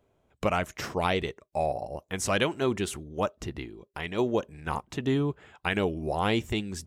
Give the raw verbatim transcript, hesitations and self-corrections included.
but I've tried it all. And so I don't know just what to do. I know what not to do. I know why things